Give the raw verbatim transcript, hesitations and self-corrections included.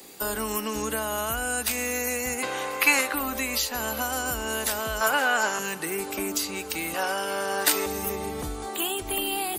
অনুরাগে কে গুদি সাহারা ডেকেছি কে আগে কে দিয়ে